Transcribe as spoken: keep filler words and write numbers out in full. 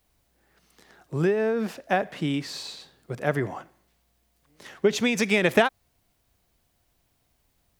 Live at peace with everyone. Which means, again, if that